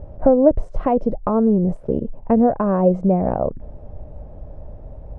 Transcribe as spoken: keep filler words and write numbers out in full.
Her lips tightened ominously, and her eyes narrowed.